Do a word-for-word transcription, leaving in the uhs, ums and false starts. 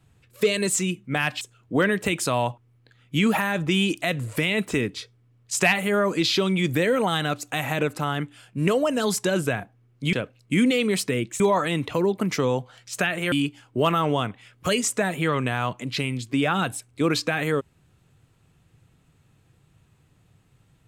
fantasy match, winner takes all. You have the advantage. Stat Hero is showing you their lineups ahead of time. No one else does that. You, you name your stakes. You are in total control. Stat Hero one-on-one. Play Stat Hero now and change the odds. Go to Stat Hero.